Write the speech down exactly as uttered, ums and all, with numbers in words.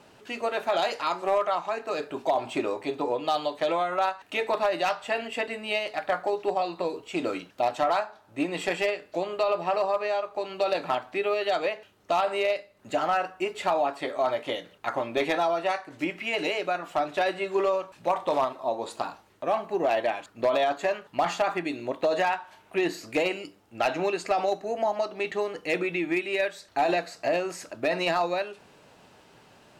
করে ফেলায় আগ্রহটা হয়তো একটু কম ছিল, কিন্তু অন্যান্য খেলোয়াড়রা কে কোথায় যাচ্ছেন সেটি নিয়ে একটা কৌতূহল তো ছিলই। তাছাড়া দিন শেষে কোন দল ভালো হবে আর কোন দলে ঘাটতি রয়ে যাবে তা নিয়ে জানার ইচ্ছাও আছে অনেকের। এখন দেখে নেওয়া যাক বিপিএল এ এবার ফ্র্যাঞ্চাইজি গুলোর বর্তমান অবস্থা। রংপুর রাইডার্স দলে আছেন মাশরাফি বিন Murtaza, Chris Gayle, Nazmul Islam Apu, Mohammad Mithun, ABD Villiers, Alex Hales, বেনি হাওয়েল,